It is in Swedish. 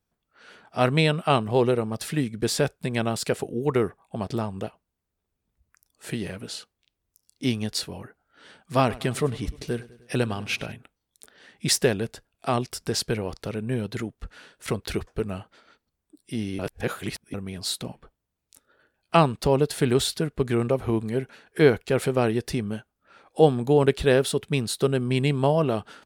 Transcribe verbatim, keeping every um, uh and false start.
Armén anhåller om att flygbesättningarna ska få order om att landa. Förgäves. Inget svar. Varken från Hitler eller Manstein. Istället allt desperatare nödrop från trupperna i arméns stab. Antalet förluster på grund av hunger ökar för varje timme. Omgående krävs åtminstone minimala